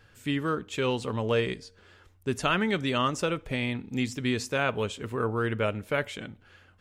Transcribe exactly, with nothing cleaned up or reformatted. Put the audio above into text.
fever, chills, or malaise. The timing of the onset of pain needs to be established if we're worried about infection.